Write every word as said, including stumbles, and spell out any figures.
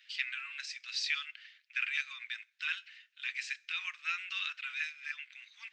genera una situación de riesgo ambiental, la que se está abordando a través de un conjunto